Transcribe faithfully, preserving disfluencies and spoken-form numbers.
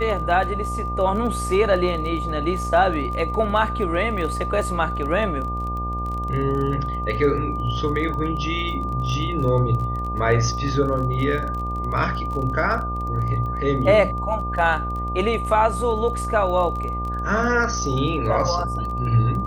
verdade ele se torna um ser alienígena ali, sabe? É com Mark Hamill. Você conhece Mark Hamill? Hum, é que eu sou meio ruim de, de nome, mas fisionomia... Mark com K? Hamill? É, com K. Ele faz o Luke Skywalker. Ah, sim, nossa. Uhum.